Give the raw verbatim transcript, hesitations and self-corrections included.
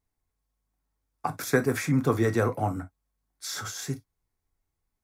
A především to věděl on. Co si